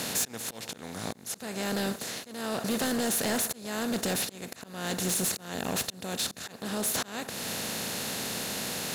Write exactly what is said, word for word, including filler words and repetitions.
für eine Vorstellung haben. Super gerne. Genau, wir waren das erste Jahr mit der Pflegekammer dieses Mal auf dem Deutschen Krankenhaustag.